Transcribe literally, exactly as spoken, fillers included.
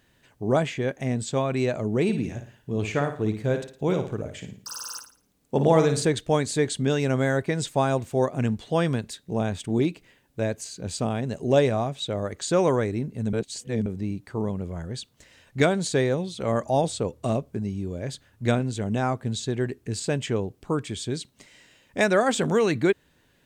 Russia and Saudi Arabia will sharply cut oil production. Well, more than six point six million Americans filed for unemployment last week. That's a sign that layoffs are accelerating in the midst of the coronavirus. Gun sales are also up in the U S. Guns are now considered essential purchases. And there are some really good